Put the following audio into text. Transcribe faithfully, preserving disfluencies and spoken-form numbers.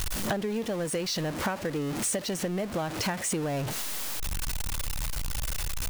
Underutilization of property, such as the mid-block taxiway.